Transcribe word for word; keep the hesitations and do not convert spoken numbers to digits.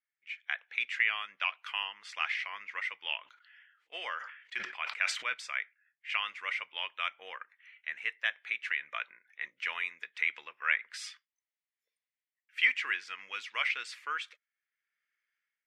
at patreon.com slash Sean's Russia Blog, or to the podcast website, seans russia blog dot org, and hit that Patreon button and join the table of ranks. Futurism was Russia's first